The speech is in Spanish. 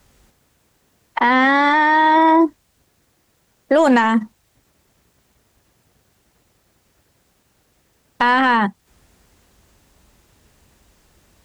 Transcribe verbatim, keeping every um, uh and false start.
Ah, Luna. Ajá.